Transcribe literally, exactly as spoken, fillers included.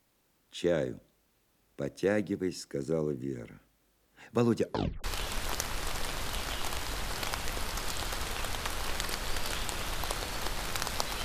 Чаю, потягиваясь, сказала Вера. Володя...